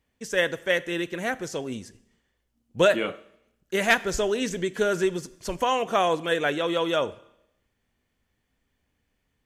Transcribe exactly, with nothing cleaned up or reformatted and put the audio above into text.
He said the fact that it can happen so easy. But yeah. it happened so easy because it was some phone calls made like, yo, yo, yo.